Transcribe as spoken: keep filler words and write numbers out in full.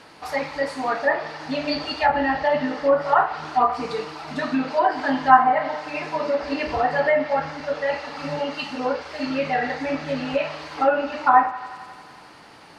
Oxide plus water, ये मिलके क्या बनाता है, ग्लूकोज और ऑक्सीजन। जो ग्लूकोज बनता है वो पेड़ पौधों के लिए बहुत ज़्यादा इम्पोर्टेंट होता है, क्योंकि वो उनकी ग्रोथ के लिए, डेवलपमेंट के लिए और उनके पार्ट